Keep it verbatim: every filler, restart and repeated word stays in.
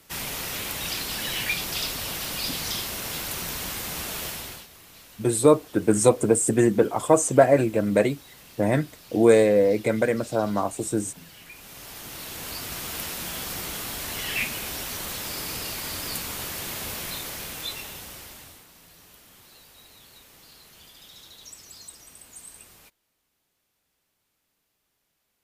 بالظبط بالظبط، بس ب- بالاخص بقى الجمبري، فاهم؟ وجمبري مثلا مع صوصز.